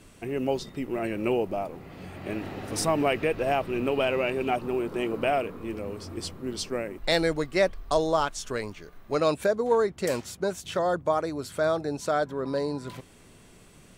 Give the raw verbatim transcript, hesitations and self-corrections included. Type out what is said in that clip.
I hear most people around here know about them. And for something like that to happen and nobody around here not know anything about it, you know, it's, it's really strange. And it would get a lot stranger when on February tenth, Smith's charred body was found inside the remains of